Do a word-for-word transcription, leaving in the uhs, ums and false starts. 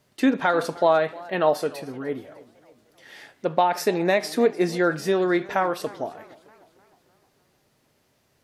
to the power supply and also to the radio. The box sitting next to it is your auxiliary power supply.